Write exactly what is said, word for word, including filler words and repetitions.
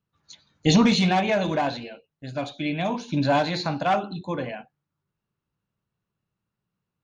És originària d'Euràsia, des dels Pirineus fins a Àsia Central i Corea.